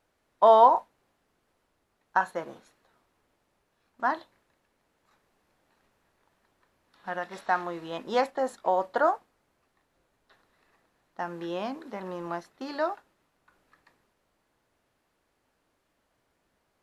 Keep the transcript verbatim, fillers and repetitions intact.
o hacer esto, ¿vale? La verdad que está muy bien. Y este es otro, también del mismo estilo.